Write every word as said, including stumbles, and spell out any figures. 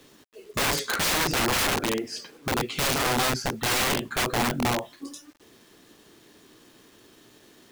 It's crazy water-based, with occasional use of dairy and coconut milk.